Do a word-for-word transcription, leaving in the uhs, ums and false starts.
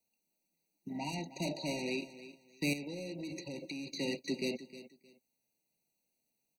Martha Curry favored with her teacher to get